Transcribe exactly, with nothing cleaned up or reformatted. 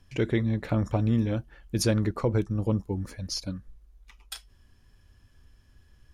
stöckige Campanile mit seinen gekoppelten Rundbogenfenstern.